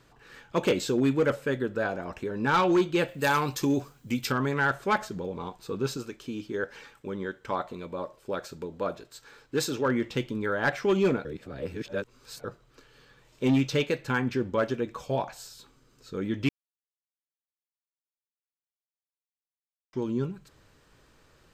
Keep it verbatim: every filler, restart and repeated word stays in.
Okay, so we would have figured that out here. Now we get down to determining our flexible amount. So this is the key here when you're talking about flexible budgets. This is where you're taking your actual unit and you take it times your budgeted costs. So your actual units